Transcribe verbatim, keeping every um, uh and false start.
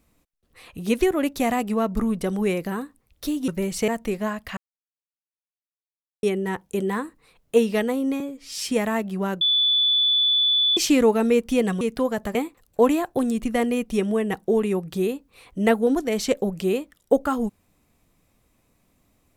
Gĩthiũrũrĩ kĩa rangi wa buruu njamu wega kĩigĩ thece gatĩ gaka mĩena ĩna ĩiganaine cia rangi wa cirũgamĩtie na mũtwe gatagatĩ ũrĩa ũnyitithanĩtie mwena ũrĩa ũngĩ, naguo mũthece ũngĩ ũkahu